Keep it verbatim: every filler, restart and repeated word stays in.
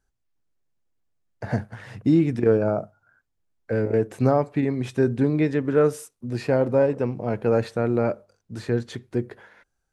İyi gidiyor ya. Evet, ne yapayım? İşte dün gece biraz dışarıdaydım. Arkadaşlarla dışarı çıktık.